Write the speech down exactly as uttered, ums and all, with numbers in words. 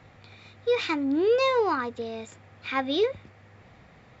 You have no ideas, have you?